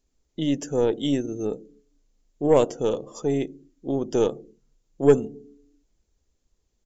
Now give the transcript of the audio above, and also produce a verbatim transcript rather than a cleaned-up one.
eat is what he would win